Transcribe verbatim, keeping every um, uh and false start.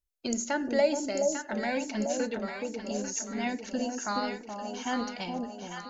In some places, American food is generically called hand egg.